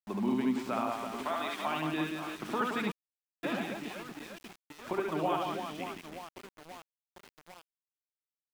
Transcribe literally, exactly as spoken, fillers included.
the moving stuff. I finally find it. The first thing I did, put it in the washing machine.